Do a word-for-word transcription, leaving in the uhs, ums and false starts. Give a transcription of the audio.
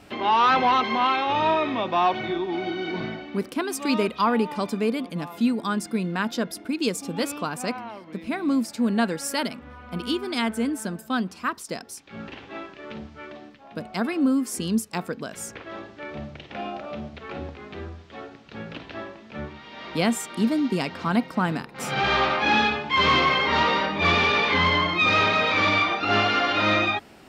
I want my arm about you. With chemistry they'd already cultivated in a few on-screen matchups previous to this classic, the pair moves to another setting and even adds in some fun tap steps. But every move seems effortless. Yes, even the iconic climax.